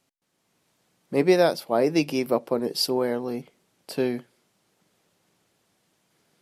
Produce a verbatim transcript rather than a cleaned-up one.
Maybe that's why they gave up on it so early, too.